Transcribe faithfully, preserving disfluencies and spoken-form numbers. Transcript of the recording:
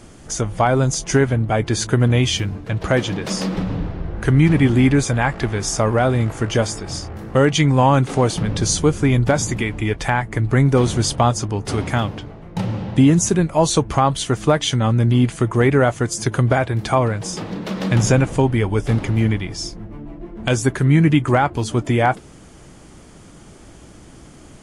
of violence driven by discrimination and prejudice. Community leaders and activists are rallying for justice, urging law enforcement to swiftly investigate the attack and bring those responsible to account. The incident also prompts reflection on the need for greater efforts to combat intolerance and xenophobia within communities. As the community grapples with the aftermath